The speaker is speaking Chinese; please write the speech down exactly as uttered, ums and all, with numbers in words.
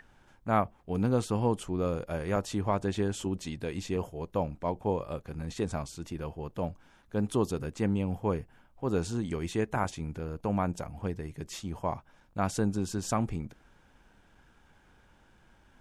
那我那个时候除了呃要企划这些书籍的一些活动，包括呃可能现场实体的活动，跟作者的见面会，或者是有一些大型的动漫展会的一个企划，那甚至是商品。